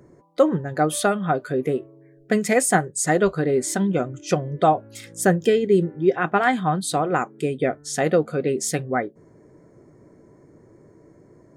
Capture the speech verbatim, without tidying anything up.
都唔能夠傷害佢哋，並且神使到佢哋生養眾多。神紀念與亞伯拉罕所立嘅約，使到佢哋成為